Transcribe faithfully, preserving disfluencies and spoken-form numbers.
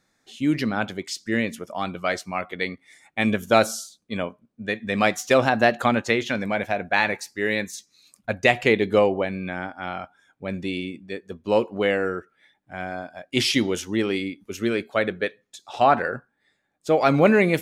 huge amount of experience with on-device marketing, and if thus, you know, they, they might still have that connotation, or they might have had a bad experience a decade ago when uh, uh, when the the, the bloatware uh, issue was really was really quite a bit hotter. So I'm wondering if